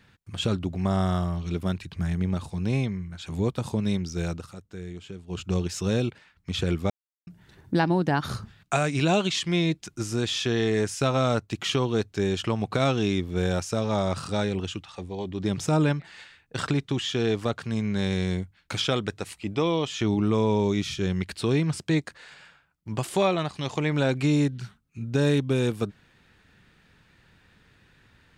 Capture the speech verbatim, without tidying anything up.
למשל, דוגמה רלוונטית מהימים האחרונים, מהשבועות האחרונים, זה הדחת יושב ראש דואר ישראל, מישאל וייסמן. למה הוא דח? העילה הרשמית זה ששר התקשורת שלמה קרעי והשר האחראי על רשות החברות דודי אמסלם החליטו שווקנין כשל בתפקידו, שהוא לא איש מקצועי מספיק. בפועל אנחנו יכולים להגיד די בוודאות